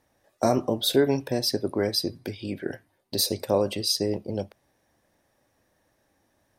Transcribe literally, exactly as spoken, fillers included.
"I'm observing passive-aggressive behavior," the psychologist said in a